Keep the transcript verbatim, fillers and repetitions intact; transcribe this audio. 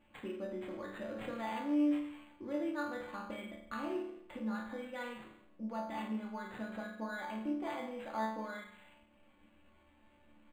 please look into the word show. So the Emmys, really not much happened. I could not tell you guys what the Emmys award shows are for. I think the Emmys are for